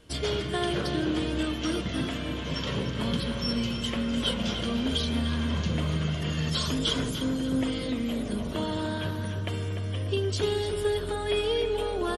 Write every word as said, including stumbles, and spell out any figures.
迎接最后一幕晚